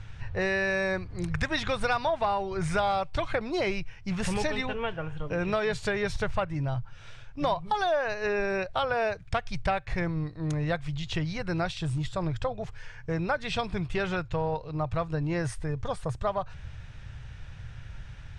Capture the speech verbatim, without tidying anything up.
Yy, gdybyś go zramował za trochę mniej i wystrzelił, ten medal zrobić. No jeszcze, jeszcze Fadina. No, mhm. ale, yy, ale tak i tak, yy, jak widzicie, jedenaście zniszczonych czołgów yy, na dziesiątym tierze to naprawdę nie jest yy, prosta sprawa.